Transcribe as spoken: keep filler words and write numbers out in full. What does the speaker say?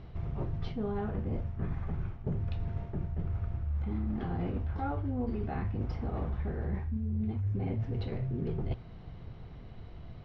chill out a bit. And I probably won't be back until her next meds, which are at midnight.